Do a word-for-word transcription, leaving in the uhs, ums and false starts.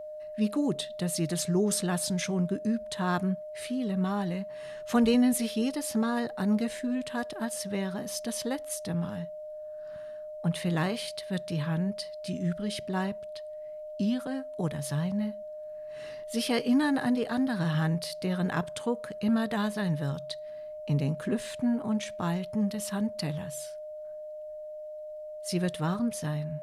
Wie gut, dass Sie das Loslassen schon geübt haben, viele Male, von denen sich jedes Mal angefühlt hat, als wäre es das letzte Mal. Und vielleicht wird die Hand, die übrig bleibt, Ihre oder seine, sich erinnern an die andere Hand, deren Abdruck immer da sein wird, in den Klüften und Spalten des Handtellers. Sie wird warm sein,